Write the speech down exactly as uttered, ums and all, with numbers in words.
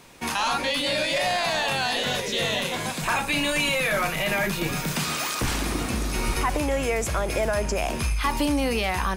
Happy New Year, N R G! Happy New Year on N R G. Happy New Year's on N R J. Happy New Year on